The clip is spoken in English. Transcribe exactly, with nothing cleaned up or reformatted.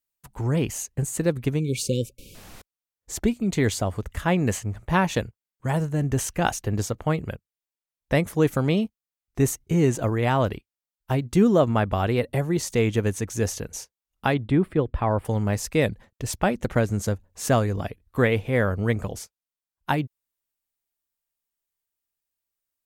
grace instead of giving yourself, speaking to yourself with kindness and compassion rather than disgust and disappointment. Thankfully for me, this is a reality. I do love my body at every stage of its existence. I do feel powerful in my skin, despite the presence of cellulite, gray hair, and wrinkles. I